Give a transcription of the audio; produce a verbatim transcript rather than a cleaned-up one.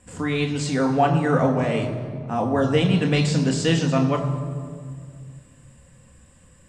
free agency or one year away, uh, where they need to make some decisions on what